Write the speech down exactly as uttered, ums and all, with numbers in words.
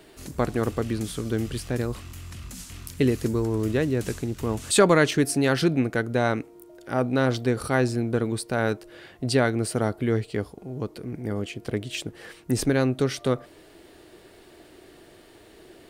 партнера по бизнесу в доме престарелых. Или это был его дядя, я так и не понял. Все оборачивается неожиданно, когда однажды Хайзенбергу ставят диагноз рак легких. Вот, очень трагично. Несмотря на то, что